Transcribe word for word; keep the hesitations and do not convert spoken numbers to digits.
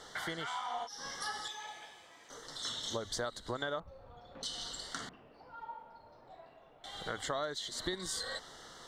finish. Lopes out to Planeta. Now tries, she spins.